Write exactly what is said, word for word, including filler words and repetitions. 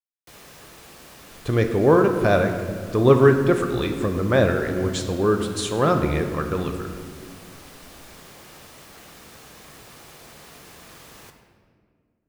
To make the word emphatic, deliver it differently from the manner in which the words surrounding it are delivered.